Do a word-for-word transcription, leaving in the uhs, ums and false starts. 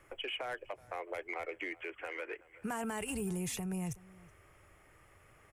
aztán meg már a gyűjtő szenvedély. Már-már irigylésre mélt.